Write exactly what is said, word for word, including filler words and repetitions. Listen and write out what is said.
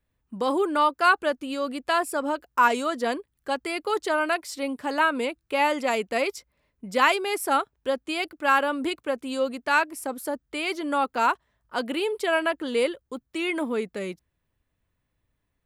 बहु नौका प्रतियोगितासभक आयोजन कतेको चरणक शृंखलामे कयल जाइत अछि जाहिमे सँ प्रत्येक प्रारम्भिक प्रतियोगिताक सबसँ तेज नौका अग्रिम चरणक लेल उत्तीर्ण होइत अछि।